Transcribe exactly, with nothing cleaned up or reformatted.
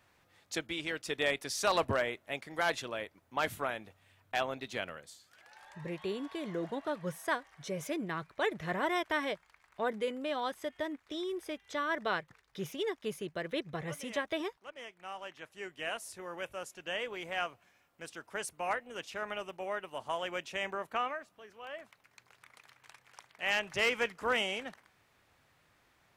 to be here today to celebrate and congratulate my friend Ellen DeGeneres. Britain के लोगों का गुस्सा जैसे नाक पर धरा रहता है और दिन में औसतन तीन से चार बार किसी न किसी पर वे बरस ही जाते हैं. Let me acknowledge a few guests who are with us today. We have Mister Chris Barton, the chairman of the board of the Hollywood Chamber of Commerce. Please wave. And David Green,